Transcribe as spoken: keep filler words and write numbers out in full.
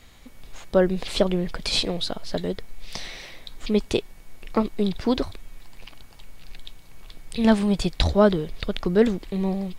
Faut pas le faire du même côté, sinon ça, ça bug. Vous mettez un, une poudre. Là vous mettez trois de, trois de cobble, on en